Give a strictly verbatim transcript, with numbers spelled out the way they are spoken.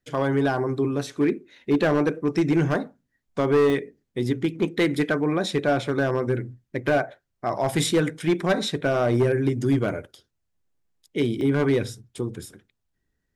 সবাই মিলে আনন্দ উল্লাস করি। এটা আমাদের প্রতিদিন হয়। তবে এই যে পিকনিক টাইপ যেটা বললা, সেটা আসলে আমাদের একটা অফিসিয়াল ট্রিপ হয়, সেটা ইয়ারলি দুইবার আর কি। এই এইভাবেই আছে, চলতেছে।